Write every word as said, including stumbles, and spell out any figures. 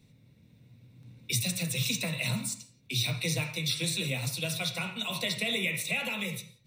Ist das tatsächlich dein Ernst? Ich habe gesagt, den Schlüssel her. Hast du das verstanden? Auf der Stelle jetzt. Her damit!